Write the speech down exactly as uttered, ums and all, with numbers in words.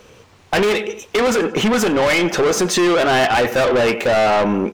I mean, it was he was annoying to listen to, and I, I felt like um,